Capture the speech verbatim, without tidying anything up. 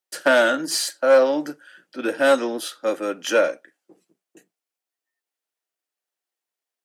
hands held to the handles of a jug.